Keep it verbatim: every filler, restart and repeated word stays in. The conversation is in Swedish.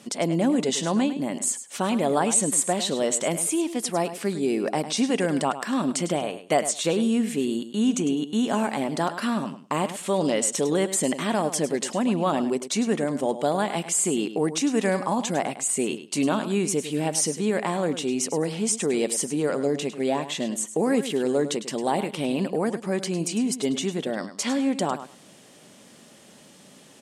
and no additional maintenance. Find a licensed specialist and see if it's right for you at Juvederm dot com today. That's J U V E D E R M dot com. Add fullness to lips in adults over twenty-one with Juvederm Volbella X C or Juvederm Ultra X C. Do not use if you have severe allergies or a history of severe allergic reactions, or if you're allergic to lidocaine or the proteins used in Juvederm. Tell your doctor.